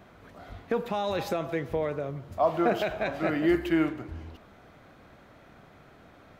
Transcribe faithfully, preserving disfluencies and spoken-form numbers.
He'll polish something for them. I'll do a, I'll do a YouTube